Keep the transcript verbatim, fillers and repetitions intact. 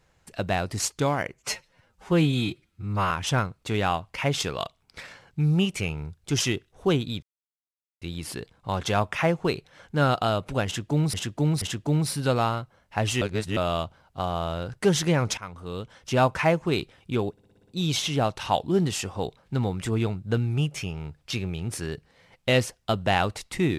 about to start. 会议马上就要开始了。Meeting 就是会议的意思哦，只要开会，那呃，不管是公司是公司是公司的啦，还是呃呃各式各样场合，只要开会有议事要讨论的时候，那么我们就会用 the meeting 这个名词。is about to